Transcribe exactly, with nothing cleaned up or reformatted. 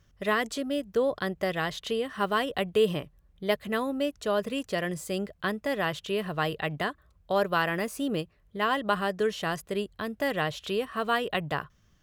राज्य में दो अंतर्राष्ट्रीय हवाई अड्डे हैं, लखनऊ में चौधरी चरण सिंह अंतर्राष्ट्रीय हवाई अड्डा और वाराणसी में लाल बहादुर शास्त्री अंतर्राष्ट्रीय हवाई अड्डा।